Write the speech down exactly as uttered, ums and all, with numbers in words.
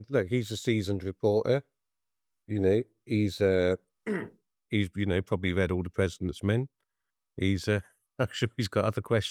look, he's a seasoned reporter. You know, he's uh, he's you know probably read all the President's Men. He's uh, I'm sure he's got other questions.